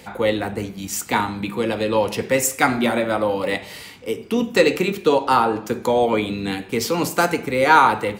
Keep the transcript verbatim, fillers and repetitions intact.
quella degli scambi, quella veloce, per scambiare valore. E tutte le crypto altcoin che sono state create